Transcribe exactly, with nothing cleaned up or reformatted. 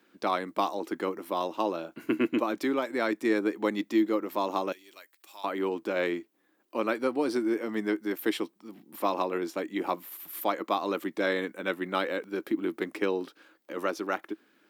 die in battle to go to Valhalla. But I do like the idea that when you do go to Valhalla, you like party all day. Or like, the, what is it? I mean, the, the official Valhalla is like you have fight a battle every day and, and every night the people who've been killed are resurrected.